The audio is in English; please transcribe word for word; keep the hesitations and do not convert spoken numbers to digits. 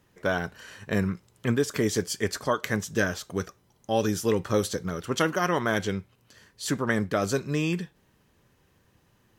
that. And in this case, it's it's Clark Kent's desk with all these little post-it notes, which I've got to imagine Superman doesn't need.